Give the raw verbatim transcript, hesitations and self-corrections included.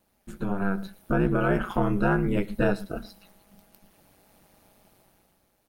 دارد ولی برای خواندن یک دست است.